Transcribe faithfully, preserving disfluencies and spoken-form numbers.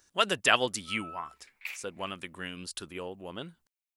"What the devil do you want?" said one of the grooms to the old woman.